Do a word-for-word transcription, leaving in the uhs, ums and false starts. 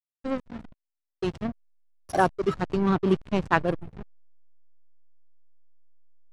और आपको दिखाती हूँ वहाँ पे लिखा है सागर।